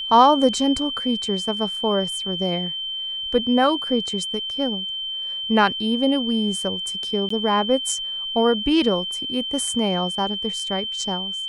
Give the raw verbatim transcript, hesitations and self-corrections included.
All the gentle creatures of the forest were there, but no creatures that killed, not even a weasel to kill the rabbits or a beetle to eat the snails out of their striped shells.